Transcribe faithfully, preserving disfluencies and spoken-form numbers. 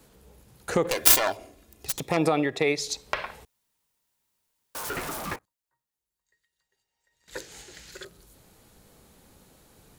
cook it. So just depends on your taste.